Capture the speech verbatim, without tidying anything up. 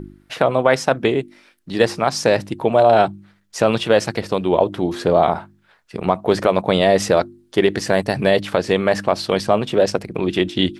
que ela não vai saber direcionar certo. E como ela, se ela não tiver essa questão do auto, sei lá, uma coisa que ela não conhece, ela querer pesquisar na internet, fazer mesclações, se ela não tiver essa tecnologia de